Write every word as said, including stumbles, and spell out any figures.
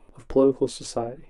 of political society.